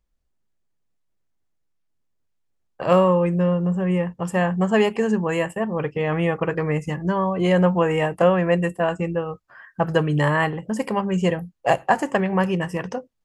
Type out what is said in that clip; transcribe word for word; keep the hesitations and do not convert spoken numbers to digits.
Oh, no, no sabía. O sea, no sabía que eso se podía hacer porque a mí me acuerdo que me decían, no, yo ya no podía. Todo mi mente estaba haciendo abdominales. No sé qué más me hicieron. Ha- Haces también máquinas, ¿cierto?